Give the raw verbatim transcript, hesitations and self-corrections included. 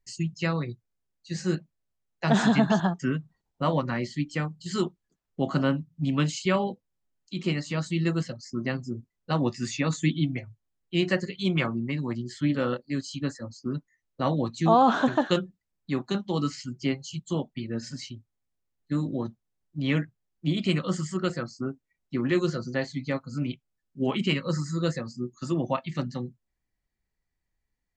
睡觉诶，就是当时间值，然后我拿来睡觉，就是我可能你们需要一天需要睡六个小时这样子，然后我只需要睡一秒，因为在这个一秒里面我已经睡了六七个小时，然后我就哦，有更有更多的时间去做别的事情。就我你有你一天有二十四个小时，有六个小时在睡觉，可是你我一天有二十四个小时，可是我花一分钟